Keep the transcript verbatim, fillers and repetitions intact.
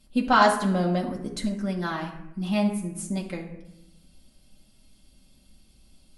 He paused a moment with a twinkling eye, and Hansen snickered.